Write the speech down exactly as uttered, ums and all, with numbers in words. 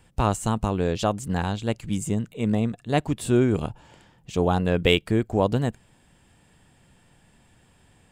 passant par le jardinage, la cuisine et même la couture. Joanne Baker, coordonnatrice